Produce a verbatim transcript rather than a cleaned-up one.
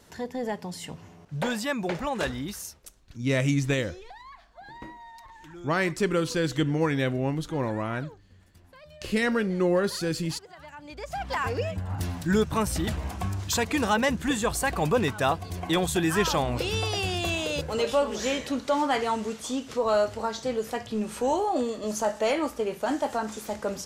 Très très attention. Deuxième bon plan d'Alice. Yeah, he's there. Ryan Thibodeau says, good morning, everyone. What's going on, Ryan? Cameron Norris says he's... Vous avez ramené des sacs, là, oui? Le principe, chacune ramène plusieurs sacs en bon état et on se les échange. On n'est pas obligé tout le temps d'aller en boutique pour, euh, pour acheter le sac qu'il nous faut. On, on s'appelle, on se téléphone, t'as pas un petit sac comme ça?